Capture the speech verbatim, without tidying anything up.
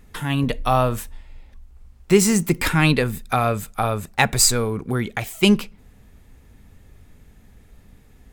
kind of this is the kind of of of episode where I think